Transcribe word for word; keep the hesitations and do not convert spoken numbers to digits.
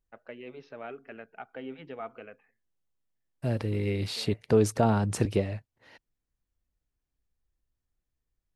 आपका ये भी सवाल गलत, आपका ये भी जवाब गलत है। अरे देखते हैं। शिट, तो इसका आंसर क्या है?